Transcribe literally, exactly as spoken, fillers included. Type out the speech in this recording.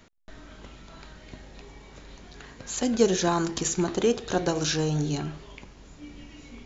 содержанки смотреть продолжение